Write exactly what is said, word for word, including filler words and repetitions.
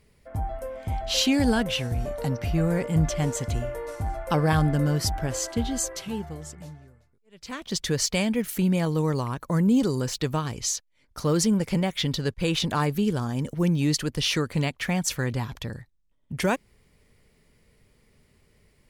Sheer luxury and pure intensity around the most prestigious tables in Europe. It attaches to a standard female luer lock or needleless device, closing the connection to the patient I V line when used with the SureConnect transfer adapter. Drug